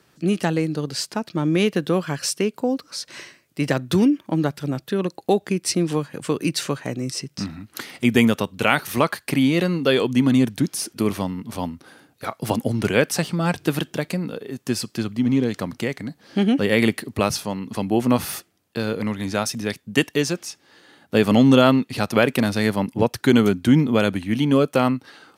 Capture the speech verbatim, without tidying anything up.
Niet alleen door de stad, maar mede door haar stakeholders, die dat doen, omdat er natuurlijk ook iets, in voor, voor, iets voor hen in zit. Mm-hmm. Ik denk dat dat draagvlak creëren, dat je op die manier doet, door van, van, ja, van onderuit zeg maar, te vertrekken. Het is, op, het is op die manier dat je kan bekijken. Hè? Mm-hmm. Dat je eigenlijk in plaats van, van bovenaf uh, een organisatie die zegt, dit is het, dat je van onderaan gaat werken en zeggen van, wat kunnen we doen, waar hebben jullie nood aan,